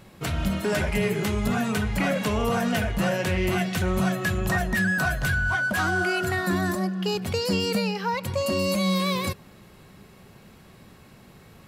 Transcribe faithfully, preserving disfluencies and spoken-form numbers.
लगे हुके बोल डरेठो अंगना के तीरे हो तीरे